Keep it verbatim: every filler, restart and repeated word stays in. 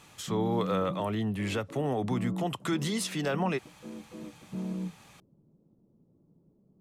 Euh, en ligne du Japon, au bout du compte, que disent finalement les...